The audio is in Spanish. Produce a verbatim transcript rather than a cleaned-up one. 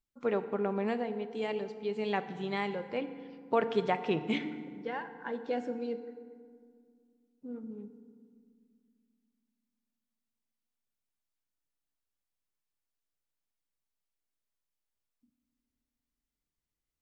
pero por lo menos ahí metía los pies en la piscina del hotel, porque ya que, ya hay que asumir. Ujú.